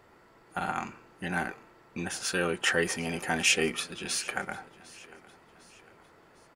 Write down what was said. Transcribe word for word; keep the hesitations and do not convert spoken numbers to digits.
Um, you're not necessarily tracing any kind of shapes. It just kind of